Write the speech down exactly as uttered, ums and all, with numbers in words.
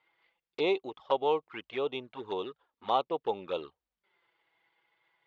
এই উৎসৱৰ তৃতীয় দিনটো হ'ল মাট্টু পোঙ্গল।